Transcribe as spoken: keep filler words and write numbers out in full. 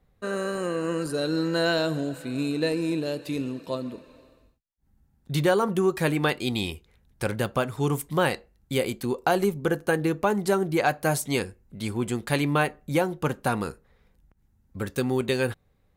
Di dalam dua kalimat ini, terdapat huruf mad, iaitu alif bertanda panjang di atasnya di hujung kalimat yang pertama. Bertemu dengan